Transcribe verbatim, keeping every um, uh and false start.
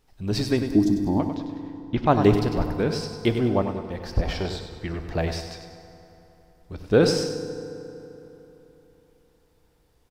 And this is the important part. If I left it like this, every one of the backslashes would be replaced with this.